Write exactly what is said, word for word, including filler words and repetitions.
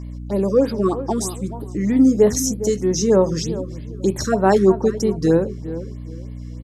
Elle rejoint ensuite l'Université de Géorgie et travaille aux côtés de